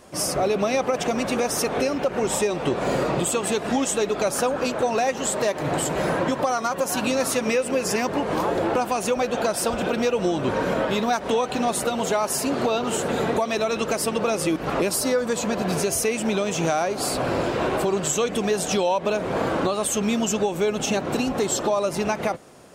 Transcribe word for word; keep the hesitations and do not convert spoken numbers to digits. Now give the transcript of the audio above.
A Alemanha praticamente investe setenta por cento dos seus recursos da educação em colégios técnicos. E o Paraná está seguindo esse mesmo exemplo para fazer uma educação de primeiro mundo. E não é à toa que nós estamos já há cinco anos com a melhor educação do Brasil. Esse é um investimento de dezesseis milhões de reais, foram dezoito meses de obra, nós assumimos o governo, tinha trinta escolas inacabadas.